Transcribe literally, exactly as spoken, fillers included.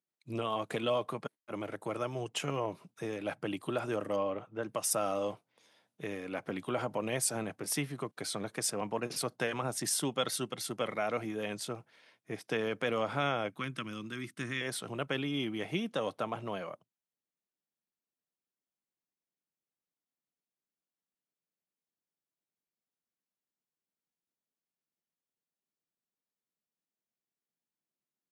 No, qué loco, pe- pero me recuerda mucho eh, las películas de horror del pasado, eh, las películas japonesas en específico, que son las que se van por esos temas así súper, súper, súper raros y densos. Este, pero ajá, cuéntame, ¿dónde viste eso? ¿Es una peli viejita o está más nueva?